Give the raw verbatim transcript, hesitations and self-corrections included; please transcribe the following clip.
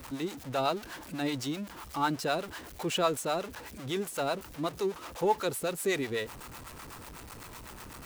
ಲಿ, ದಾಲ್, ನೈಜೀನ್, ಆಂಚಾರ್, ಖುಶಾಲ್ sir, Gill sir ಮತ್ತು ಹೋಕರ್ಸರ್ ಸೇರಿವೆ.